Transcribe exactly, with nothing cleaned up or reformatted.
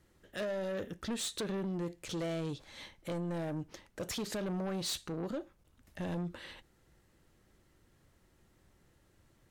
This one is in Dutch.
uh, clusterende klei. En um, dat geeft wel een mooie sporen. Um,